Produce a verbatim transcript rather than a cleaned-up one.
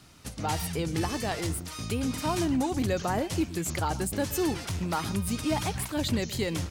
Was im Lager ist, den tollen Mobile-Ball gibt es gratis dazu. Machen Sie Ihr Extraschnäppchen.